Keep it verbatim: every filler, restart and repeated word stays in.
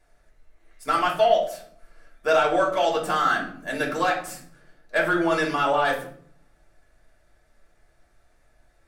It's not my fault that I work all the time and neglect everyone in my life.